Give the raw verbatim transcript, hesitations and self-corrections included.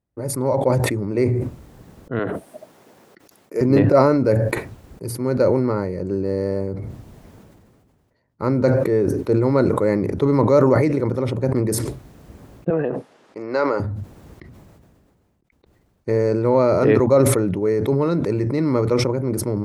بحس ان هو اقوى واحد فيهم. ليه؟ امم ان انت ليه؟ عندك اسمه ايه ده، قول معايا ال- عندك اللي هما اللي يعني توبي ماجوار الوحيد اللي كان بيطلع شبكات من جسمه. تمام. انما اللي هو اندرو ايه. جارفيلد وتوم هولاند الاثنين ما بيطلعوش شبكات من جسمهم.